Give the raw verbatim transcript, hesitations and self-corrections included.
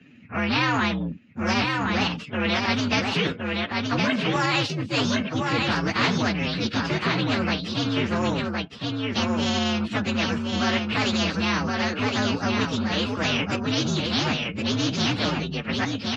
Or now I'm less wet. Or now I think that's true. Or now I think that's true. Well, I shouldn't say you took on. I'm wondering if you took on when you were like ten years old. You were like ten years old. And then something that was cutting edge now. A wicked bass player. Maybe you can. Maybe you can totally different.